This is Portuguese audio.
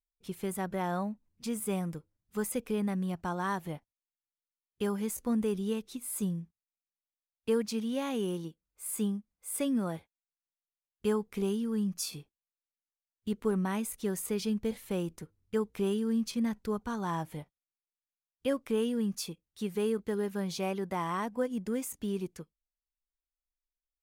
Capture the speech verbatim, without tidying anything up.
que fez Abraão, dizendo: Você crê na minha palavra? Eu responderia que sim. Eu diria a ele: Sim, Senhor. Eu creio em ti. E por mais que eu seja imperfeito, eu creio em ti na tua palavra. Eu creio em ti, que veio pelo Evangelho da água e do Espírito.